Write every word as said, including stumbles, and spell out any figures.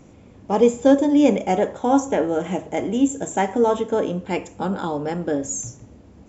but it's certainly an added cost that will have at least a psychological impact on our members